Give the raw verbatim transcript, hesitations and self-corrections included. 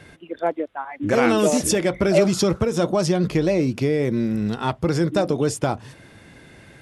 di Radio Time. È una notizia che ha preso di sorpresa quasi anche lei, che mh, ha presentato questa